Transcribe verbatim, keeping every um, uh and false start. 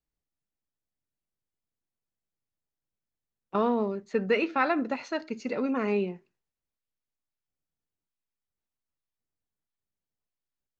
اه تصدقي فعلا بتحصل كتير قوي معايا.